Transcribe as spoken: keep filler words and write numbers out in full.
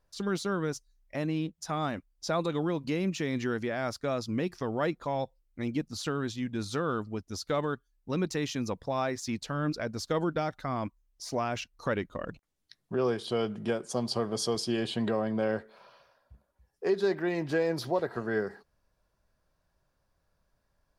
customer service anytime. Sounds like a real game changer if you ask us. Make the right call and get the service you deserve with Discover. Limitations apply. See terms at discover.com slash credit card. Really should get some sort of association going there. A J Green, James, what a career.